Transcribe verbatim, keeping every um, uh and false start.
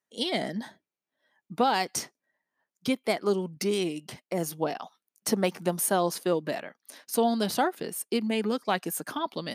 in, but get that little dig as well to make themselves feel better. So on the surface, it may look like it's a compliment,